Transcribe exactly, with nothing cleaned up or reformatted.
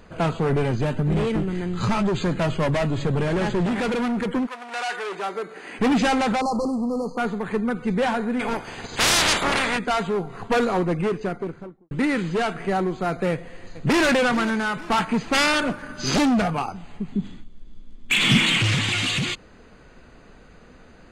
تاسو ډېر زیات مینه خادو سے تاسو آبادو سے بریالو سے جی قدرمن که تم کو من لرا کے اجازت انشاءاللہ تعالی بلی جمله تاسو په خدمت کې بے حاضری او تاسو خپل او د غیر چاپیر خلکو ډېر زیات خیال وساته ډېر ډېر مننه پاکستان زندہ باد